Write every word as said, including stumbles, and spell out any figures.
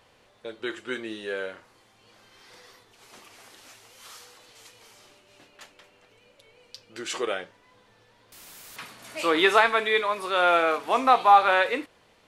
Het Bugs Bunny uh, douchegordijn. So, hier zijn we nu in onze wunderbare